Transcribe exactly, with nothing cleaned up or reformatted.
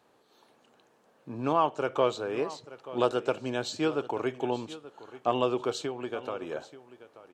No altra cosa és la determinació de currículums en l'educació obligatòria.